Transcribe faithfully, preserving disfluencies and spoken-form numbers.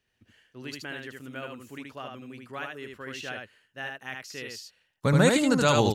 the list manager from the Melbourne Footy Club, and we greatly appreciate that access. When making the double